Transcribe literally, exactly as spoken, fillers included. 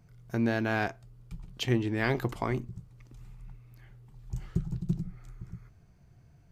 and then uh, changing the anchor point.